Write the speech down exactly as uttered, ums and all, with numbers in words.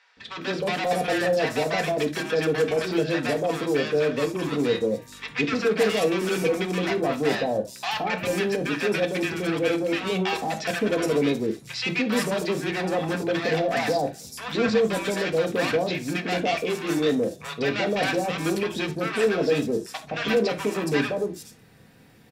ज्यादा बार रिपीट करने से बॉडी मसल ज्यादा इंप्रूव होता है, जल्दी इंप्रूव होता है। रिपीटेशन का एम में ट्रेनिंग में भी लागू होता है। आप ट्रेनिंग में जितने ज्यादा रिपीटेशन करेंगे उतने ही आप अच्छे रनर बनेंगे। किसी भी दौड़ के जीतने का मूल मंत्र है अभ्यास। जिस शब्दों में गए तो दौड़ जीतने का एक ही नियम है, रोजाना अभ्यास नियमित रूप से पूर्ण लगन से अपने लक्ष्य को निर्धारित